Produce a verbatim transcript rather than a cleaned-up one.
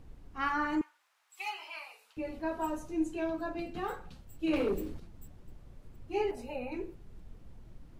and kill him. Kill का past tense क्या होगा बेटा? Kill. Kill him